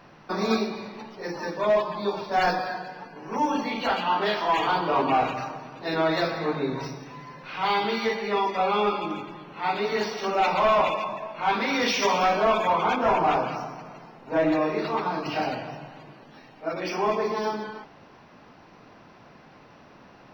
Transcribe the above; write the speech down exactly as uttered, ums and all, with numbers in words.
این اتفاق بیفتد روزی که همه خواهند آمد. عنایت کنید همه پیامبران، همه صلحا، همه شهدا خواهند آمد و یاری خواهند کرد. و به شما بگم